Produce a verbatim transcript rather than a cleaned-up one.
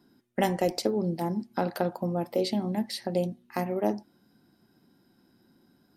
Brancatge abundant, el que el converteix en un excel·lent arbre d'obra.